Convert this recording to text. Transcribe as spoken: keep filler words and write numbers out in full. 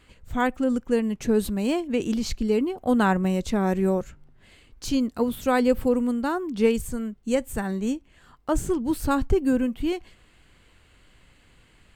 farklılıklarını çözmeye ve ilişkilerini onarmaya çağırıyor. Çin-Avustralya Forumu'ndan Jason Yatsenli, asıl bu sahte görüntüye